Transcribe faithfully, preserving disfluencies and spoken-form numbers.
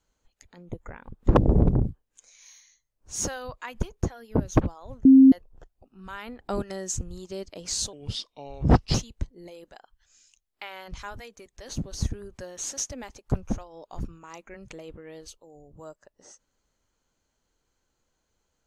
like underground. So I did tell you as well that mine owners needed a source of cheap labor, and how they did this was through the systematic control of migrant laborers or workers.